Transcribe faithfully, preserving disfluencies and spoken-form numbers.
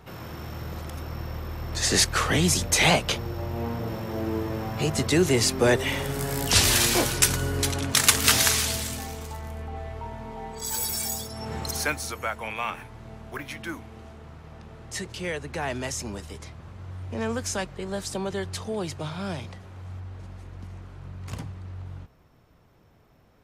This is crazy tech. Hate to do this, but... Sensors are back online. What did you do? Took care of the guy messing with it. And it looks like they left some of their toys behind.